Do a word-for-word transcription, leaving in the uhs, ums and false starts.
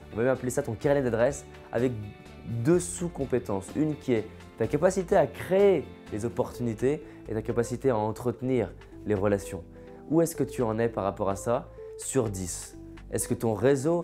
On va même appeler ça ton carnet d'adresses avec deux sous-compétences. Une qui est ta capacité à créer les opportunités et ta capacité à entretenir les relations. Où est-ce que tu en es par rapport à ça sur dix? Est-ce que ton réseau